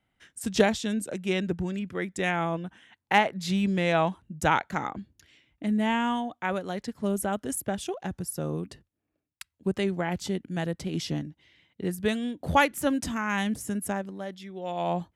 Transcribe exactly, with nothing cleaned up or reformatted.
suggestions. Again, the Boonie Breakdown at gmail dot com. And now I would like to close out this special episode with a ratchet meditation. It has been quite some time since I've led you all